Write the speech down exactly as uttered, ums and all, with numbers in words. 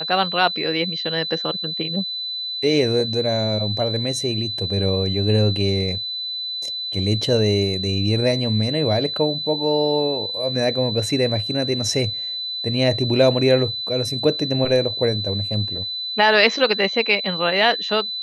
Acaban rápido, diez millones de pesos argentinos. Sí, du- dura un par de meses y listo, pero yo creo que, que el hecho de, de vivir de años menos igual es como un poco, oh, me da como cosita, imagínate, no sé, tenía estipulado morir a los, a los cincuenta y te mueres a los cuarenta, un ejemplo. Claro, eso es lo que te decía que en realidad yo